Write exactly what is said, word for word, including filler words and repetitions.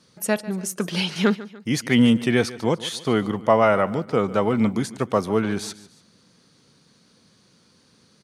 концертным выступлением. Искренний интерес к творчеству и групповая работа довольно быстро позволили